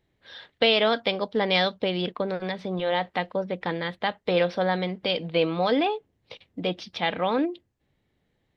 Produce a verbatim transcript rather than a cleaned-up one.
pero tengo planeado pedir con una señora tacos de canasta, pero solamente de mole, de chicharrón